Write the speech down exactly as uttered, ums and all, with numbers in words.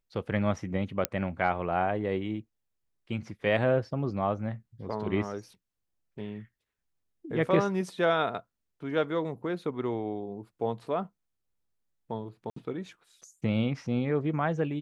sofrendo um acidente, batendo um carro lá, e aí quem se ferra somos nós, né? Os Falam turistas. nós. Sim. E Ele a falando questão. nisso, já. Tu já viu alguma coisa sobre o- os pontos lá? Os pontos turísticos? Sim, sim, eu vi mais ali